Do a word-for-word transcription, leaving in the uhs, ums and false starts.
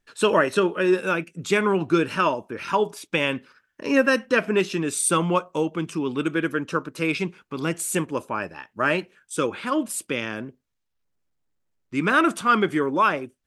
So, all right. So, uh, like general good health, the health span, you know, that definition is somewhat open to a little bit of interpretation, but let's simplify that, right? So, health span, the amount of time of your life